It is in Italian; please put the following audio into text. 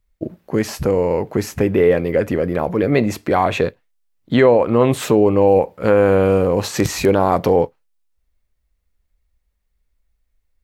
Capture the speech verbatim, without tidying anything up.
questo, questa idea negativa di Napoli. A me dispiace, io non sono eh, ossessionato